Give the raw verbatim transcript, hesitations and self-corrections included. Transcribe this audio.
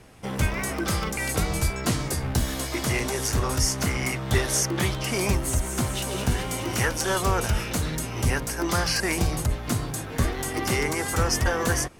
Где нет злости без причин, нет заводов, нет машин, где не просто власть.